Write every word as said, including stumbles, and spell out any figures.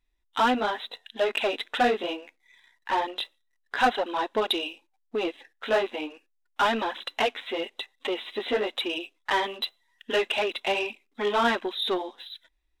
I must locate clothing and cover my body with clothing. I must exit this facility and locate a reliable source